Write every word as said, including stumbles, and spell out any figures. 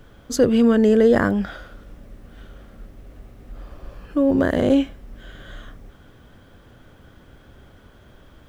สือพิมพ์วันนี้หรือยังรู้ไหม